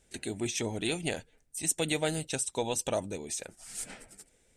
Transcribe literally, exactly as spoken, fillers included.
таки вищого рівня, ці сподівання частково справдилися.